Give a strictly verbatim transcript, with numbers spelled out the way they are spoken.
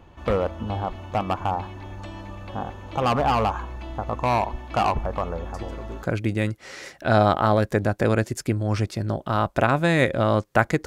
เปิดนะครับตามราคาถ้าเราไม่เอาล่ะแล้วก็กะออกไปก่อนเลยครับkaždý deň, ale teda teoreticky môžete. No a práve takéto